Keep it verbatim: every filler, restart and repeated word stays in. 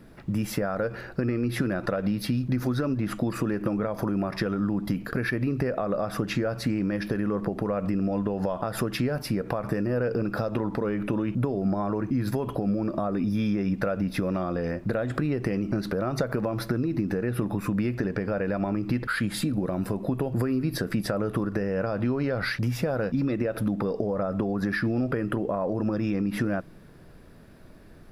Diseară, în emisiunea Tradiții, difuzăm discursul etnografului Marcel Lutic, președinte al Asociației Meșterilor Populari din Moldova, asociație parteneră în cadrul proiectului Două Maluri, izvod comun al iei tradiționale. Dragi prieteni, în speranța că v-am stârnit interesul cu subiectele pe care le-am amintit și sigur am făcut-o, vă invit să fiți alături de Radio Iași, diseară, imediat după ora douăzeci și unu, pentru a urmări emisiunea